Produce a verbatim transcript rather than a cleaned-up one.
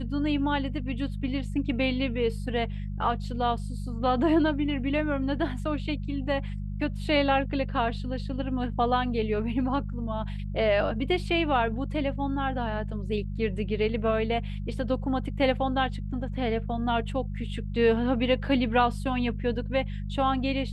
vücudunu ihmal edip vücut bilirsin ki belli bir süre açlığa, susuzluğa dayanabilir. Bilemiyorum nedense o şekilde kötü şeylerle karşılaşılır mı falan geliyor benim aklıma. Ee, bir de şey var, bu telefonlar da hayatımıza ilk girdi gireli, böyle işte dokunmatik telefonlar çıktığında telefonlar çok küçüktü. Habire kalibrasyon yapıyorduk ve şu an geliş